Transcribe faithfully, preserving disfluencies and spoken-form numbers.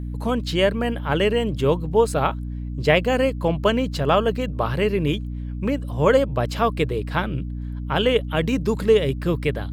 ᱡᱚᱠᱷᱚᱱ ᱪᱮᱭᱟᱨᱢᱮᱱ ᱟᱞᱮᱨᱮᱱ ᱡᱚᱜ ᱵᱚᱥ ᱟᱜ ᱡᱟᱭᱜᱟ ᱨᱮ ᱠᱳᱢᱯᱟᱱᱤ ᱪᱟᱞᱟᱣ ᱞᱟᱹᱜᱤᱫ ᱵᱟᱦᱨᱮ ᱨᱤᱱᱤᱡ ᱢᱤᱫ ᱦᱚᱲᱮ ᱵᱟᱪᱷᱟᱣ ᱠᱮᱫᱮ ᱠᱷᱟᱱ ᱟᱞᱮ ᱟᱹᱰᱤ ᱫᱩᱠ ᱞᱮ ᱟᱹᱭᱠᱟᱹᱣ ᱠᱮᱫᱟ ᱾